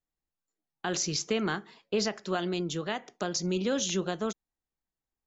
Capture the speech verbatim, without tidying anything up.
El sistema és actualment jugat pels millors jugadors del món.